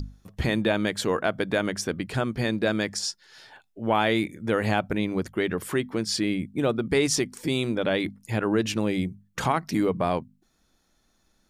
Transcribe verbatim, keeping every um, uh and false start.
pandemics or epidemics that become pandemics, why they're happening with greater frequency. You know, the basic theme that I had originally talked to you about